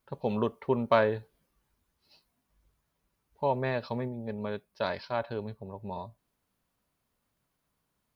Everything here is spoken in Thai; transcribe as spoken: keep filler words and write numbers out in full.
ถ้าผมหลุดทุนไปพ่อแม่เขาไม่มีเงินมาจ่ายค่าเทอมให้ผมหรอกหมอ